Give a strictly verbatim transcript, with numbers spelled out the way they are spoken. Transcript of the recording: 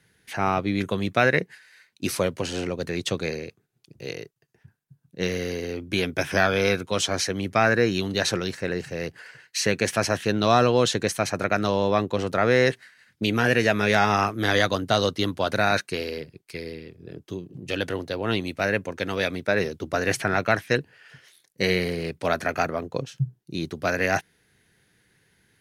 a vivir con mi padre y fue, pues eso es lo que te he dicho, que eh, eh, vi, empecé a ver cosas en mi padre y un día se lo dije, le dije, sé que estás haciendo algo, sé que estás atracando bancos otra vez. Mi madre ya me había, me había contado tiempo atrás que, que tú, yo le pregunté, bueno, ¿y mi padre? ¿Por qué no ve a mi padre? Tu padre está en la cárcel eh, por atracar bancos y tu padre hace